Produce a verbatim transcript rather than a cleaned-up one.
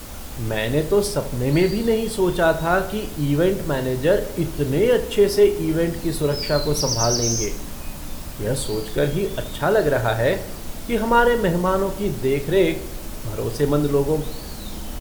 मैंने तो सपने में भी नहीं सोचा था कि इवेंट मैनेजर इतने अच्छे से इवेंट की सुरक्षा को संभाल लेंगे। यह सोचकर ही अच्छा लग रहा है कि हमारे मेहमानों की देखरेख भरोसेमंद लोगों